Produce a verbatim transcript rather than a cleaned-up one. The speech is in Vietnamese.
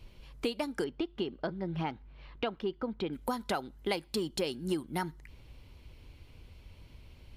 thì đang gửi tiết kiệm ở ngân hàng, trong khi công trình quan trọng lại trì trệ nhiều năm.